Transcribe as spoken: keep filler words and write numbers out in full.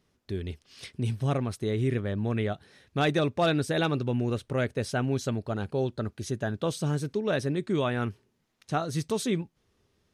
tyyni, niin varmasti ei hirveän monia. Mä itse ollut paljon noissa elämäntapamuutosprojekteissa ja muissa mukana ja kouluttanutkin sitä, niin tossahan se tulee se nykyajan, siis tosi